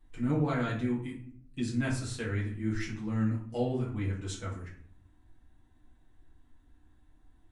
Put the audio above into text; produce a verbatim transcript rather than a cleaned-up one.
To know why ideal, it is necessary that you should learn all that we have discovered.